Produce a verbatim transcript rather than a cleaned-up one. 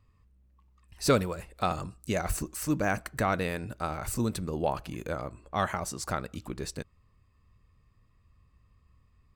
So anyway, um, yeah, I flew, flew back, got in, uh, flew into Milwaukee. Um, our house is kind of equidistant.